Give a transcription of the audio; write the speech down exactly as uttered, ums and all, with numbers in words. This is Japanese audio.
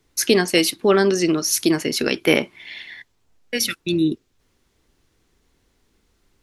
好きな選手、ポーランド人の好きな選手がいて、選手を見に